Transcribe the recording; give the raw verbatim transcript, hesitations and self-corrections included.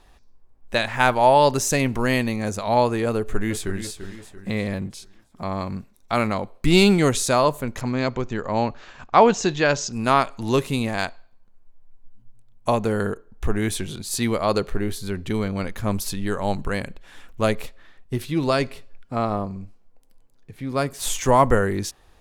that have all the same branding as all the other producers. The producers. And um, I don't know, being yourself and coming up with your own. I would suggest not looking at other producers and see what other producers are doing when it comes to your own brand. Like if you like, um, if you like strawberries,